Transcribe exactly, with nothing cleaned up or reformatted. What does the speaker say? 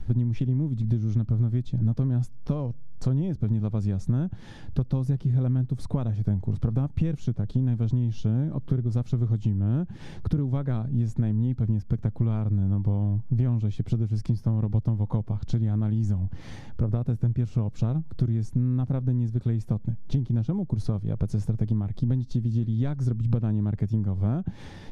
nie musieli mówić, gdyż już na pewno wiecie. Natomiast to, co nie jest pewnie dla was jasne, to to, z jakich elementów składa się ten kurs, prawda? Pierwszy taki, najważniejszy, od którego zawsze wychodzimy, który, uwaga, jest najmniej pewnie spektakularny, no bo wiąże się przede wszystkim z tą robotą w okopach, czyli analizą, prawda? To jest ten pierwszy obszar, który jest naprawdę niezwykle istotny. Dzięki naszemu kursowi A P C Strategii Marki będziecie wiedzieli, jak zrobić badanie marketingowe,